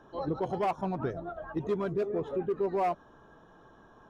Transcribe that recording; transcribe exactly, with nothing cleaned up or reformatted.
লোকসভা আসনতে ইতিমধ্যে প্ৰস্তুতি পৰ্ব